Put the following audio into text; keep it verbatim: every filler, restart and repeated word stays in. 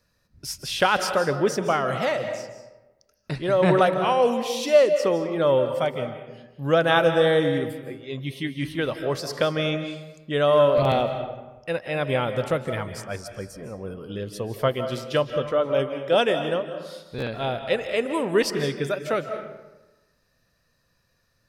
shots started whistling by our heads. You know, we're like, oh shit! So you know, fucking run out of there. You you hear you hear the horses coming. You know, uh, and and I'll be honest, the truck didn't have any license plates. You know where they live, so we fucking just jumped the truck like we got it. You know, yeah. Uh, and and we were risking it because that truck.